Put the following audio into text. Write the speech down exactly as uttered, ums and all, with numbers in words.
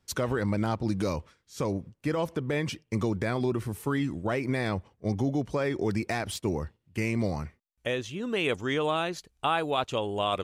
Discover and Monopoly Go. So get off the bench and go download it for free right now on Google Play or the App Store. Game on. As you may have realized, I watch a lot of